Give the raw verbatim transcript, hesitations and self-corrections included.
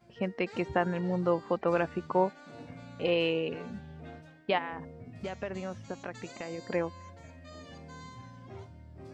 gente que está en el mundo fotográfico, eh, ya, ya perdimos esa práctica, yo creo.